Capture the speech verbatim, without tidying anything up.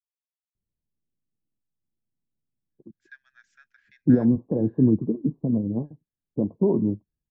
E é um estresse muito grande também, né? O tempo todo.